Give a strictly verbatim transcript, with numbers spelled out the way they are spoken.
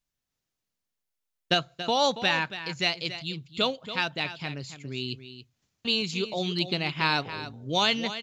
The fallback is that if you don't have that chemistry, it means you're only going to have one